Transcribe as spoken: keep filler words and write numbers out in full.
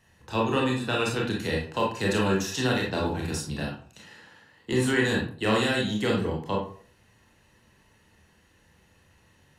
더불어민주당을 설득해 법 개정을 추진하겠다고 밝혔습니다. 인수위는 여야 이견으로 법